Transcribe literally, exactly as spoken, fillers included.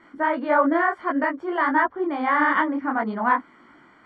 जायगायावनो सानदांथि लाना फैनाया आंनि खामानि नङा।